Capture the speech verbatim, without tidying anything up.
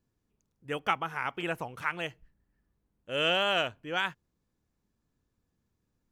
เดี๋ยวกลับมาหาปีละสองครั้งเลยเออดีป่ะ